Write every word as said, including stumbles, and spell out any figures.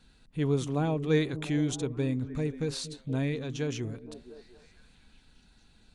He was loudly accused of being a papist, nay, a Jesuit.